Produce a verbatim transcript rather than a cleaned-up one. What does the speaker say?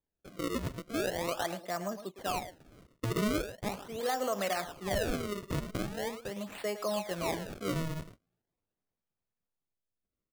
a los que hemos escuchado. Así la aglomeración, no sé, como que no.